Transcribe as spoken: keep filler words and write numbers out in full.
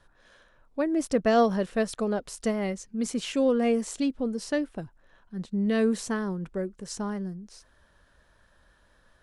When Mister Bell had first gone upstairs, Missus Shaw lay asleep on the sofa, and no sound broke the silence.